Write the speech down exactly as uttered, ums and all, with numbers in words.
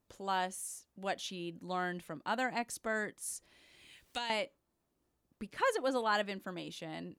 plus what she'd learned from other experts. But because it was a lot of information,